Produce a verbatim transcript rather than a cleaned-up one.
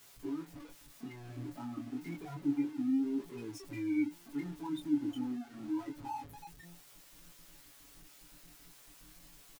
And um, the feedback we get from you is a reinforcement that you're on the right path.